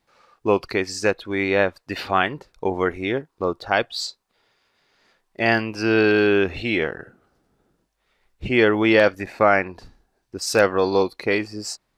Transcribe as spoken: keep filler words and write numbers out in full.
load cases that we have defined over here, load types. And uh, here, here we have defined the several load cases